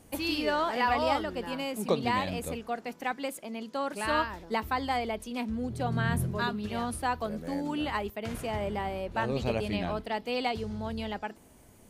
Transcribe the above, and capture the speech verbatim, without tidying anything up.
Sí, en realidad onda. Lo que tiene de similar es el corte strapless en el torso. Claro. La falda de la china es mucho más voluminosa, amplia, con tul, a diferencia de la de Pampi, que tiene final. Otra tela y un moño en la parte